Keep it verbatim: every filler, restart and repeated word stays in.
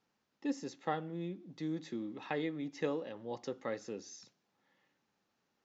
This is primarily due to higher retail and water prices.